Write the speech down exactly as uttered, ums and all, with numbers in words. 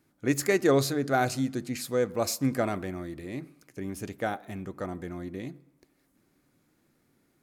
Lidské tělo se vytváří totiž svoje vlastní kanabinoidy, kterým se říká endokanabinoidy.